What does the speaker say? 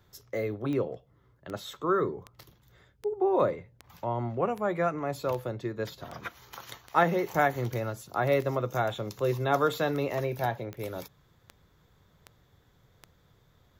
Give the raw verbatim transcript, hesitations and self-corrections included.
a wheel, and a screw. Oh boy. Um, what have I gotten myself into this time? I hate packing peanuts. I hate them with a passion. Please never send me any packing peanuts.